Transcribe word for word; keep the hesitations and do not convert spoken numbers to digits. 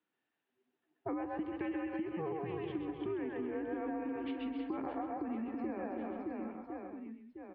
abasirikare bakekwaho kwica umuturage bazaburanishwa abakorewe ibyaha.